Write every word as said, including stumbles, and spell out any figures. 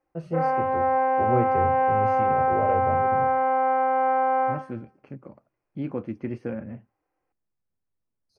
しんすけと覚えてる？ エムシー のお笑い番組の。あの人結構いいこと言ってる人だよね。